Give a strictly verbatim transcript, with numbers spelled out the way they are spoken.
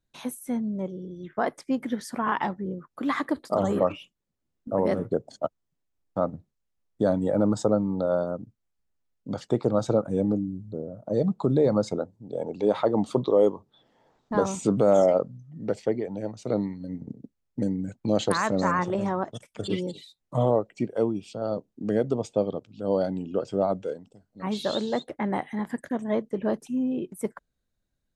تحس ان الوقت بيجري بسرعة قوي وكل حاجة اه والله. بتتغير. اه والله بجد. بجد فعلا. يعني انا مثلا آه، بفتكر مثلا ايام ال... ايام الكليه مثلا، يعني اللي هي حاجه المفروض قريبه، اه، بس ب... بتفاجئ ان هي مثلا من من اتناشر عدى سنه مثلا. عليها وقت كتير. اه كتير قوي، فبجد بستغرب اللي هو يعني الوقت ده عدى امتى انا عايزة اقول مش. لك، انا انا فاكرة لغاية دلوقتي